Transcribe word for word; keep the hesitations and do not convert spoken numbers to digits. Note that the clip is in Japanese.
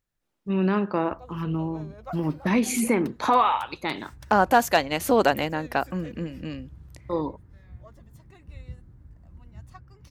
もうなんか、あの、もう大自然パワーみたいな。あ、確かにね、そうだね、なんか、うんうんうん。そう。